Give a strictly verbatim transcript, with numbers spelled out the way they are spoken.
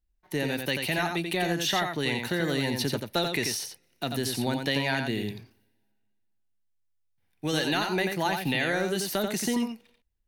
them if they cannot be gathered sharply and clearly into the focus of this one thing I do? Will it not make life narrow, this focusing?